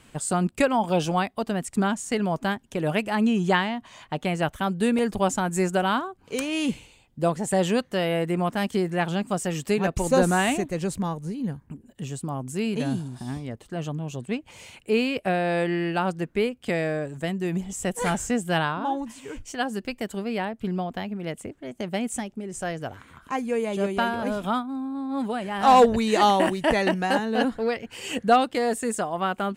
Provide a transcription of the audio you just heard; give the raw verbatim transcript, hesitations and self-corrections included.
personnes que l'on rejoint automatiquement, c'est le montant qu'elle aurait gagné hier à quinze heures trente, deux mille trois cent dix dollars. Et... Donc, ça s'ajoute euh, des montants, qui, de l'argent qui va s'ajouter ouais, là, pour ça, demain. C'était juste mardi, là. Juste mardi, là. Hein, il y a toute la journée aujourd'hui. Et euh, l'as de pique, euh, vingt-deux mille sept cent six dollars. Mon Dieu! C'est l'as de pique que tu as trouvé hier, puis le montant cumulatif, c'était vingt-cinq mille seize dollars. Aïe, aïe, aïe, aïe, aïe. Je pars en voyage. Ah oh oui, ah oh oui, tellement, là. Oui. Donc, euh, c'est ça. On va entendre